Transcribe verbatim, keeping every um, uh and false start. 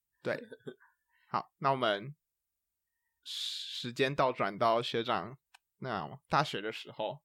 对，好，那我们时间倒转到学长那大学的时候，